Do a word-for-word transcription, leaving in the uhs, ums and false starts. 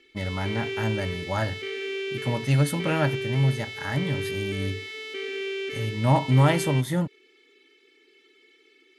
mi hermana andan igual. Y como te digo, es un problema que tenemos ya años y eh, no, no hay solución.